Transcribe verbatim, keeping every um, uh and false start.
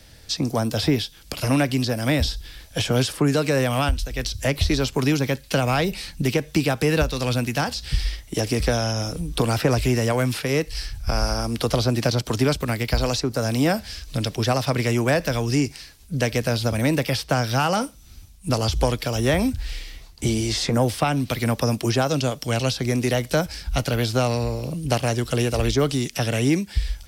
cinquanta-sis. Per tant, una quinzena més. Això és fruit del que dèiem abans, d'aquests èxits esportius, d'aquest treball, d'aquest picar pedra a totes les entitats, i aquí que tornar a fer la crida. Ja ho hem fet eh, amb totes les entitats esportives, però en aquest cas a la ciutadania, doncs a pujar a la Fàbrica Llobet, a gaudir d'aquest esdeveniment, d'aquesta gala de l'esport calayenc, i si no ho fan perquè no poden pujar, doncs a poder-la seguir en directe a través del, de Ràdio Calella Televisió, a qui agraïm